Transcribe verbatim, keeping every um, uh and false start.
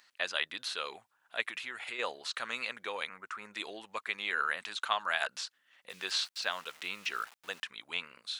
As I did so, I could hear hails coming and going between the old buccaneer and his comrades, and this sound of danger lent me wings.